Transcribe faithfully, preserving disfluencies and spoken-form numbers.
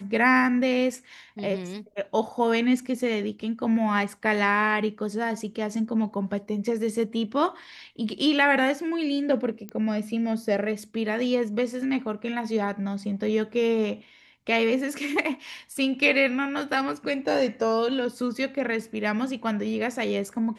grandes, Ujú. este, o jóvenes que se dediquen como a escalar y cosas así que hacen como competencias de ese tipo. Y, y la verdad es muy lindo porque como decimos, se respira diez veces mejor que en la ciudad, ¿no? Siento yo que, que hay veces que sin querer no nos damos cuenta de todo lo sucio que respiramos y cuando llegas allá es como